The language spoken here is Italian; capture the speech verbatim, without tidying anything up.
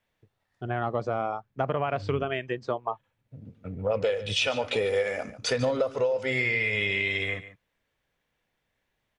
Non è una cosa da provare assolutamente, insomma. Vabbè, diciamo che se non la provi